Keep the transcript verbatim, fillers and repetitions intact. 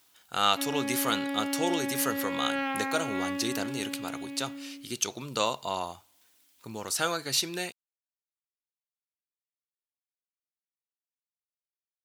Uh, totally different, uh, totally different from mine. 내 거랑 완전히 다르네 이렇게 말하고 있죠. 이게 조금 더 어, 그 뭐로 사용하기가 쉽네.